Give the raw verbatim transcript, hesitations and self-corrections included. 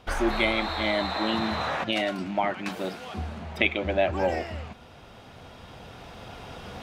the game and bring in Martin to take over that role.